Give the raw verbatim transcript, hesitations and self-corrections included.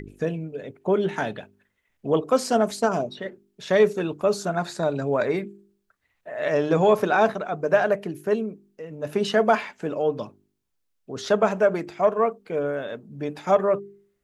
فيلم كل حاجة. والقصة نفسها شا- شايف القصة نفسها اللي هو ايه، اللي هو في الاخر بدأ لك الفيلم ان في شبح في الأوضة، والشبح ده بيتحرك آه، بيتحرك